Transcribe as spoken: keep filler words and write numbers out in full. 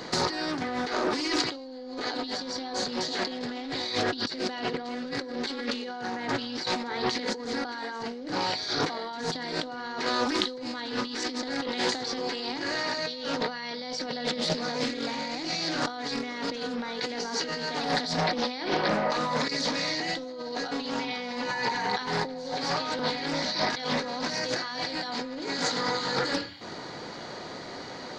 पीछे से आप देख सकते हैं, मैं पीछे बैकग्राउंड में टोन चल रही है और मैं भी इस माइक से बोल पा रहा हूँ। और चाहे तो आप जो माइक भी इसके साथ कनेक्ट कर सकते हैं, एक वायरलेस वाला जो इसके साथ मिला है, और इसमें आप एक माइक लगा के भी कनेक्ट कर सकते हैं। तो अभी मैं आपको इसके जो है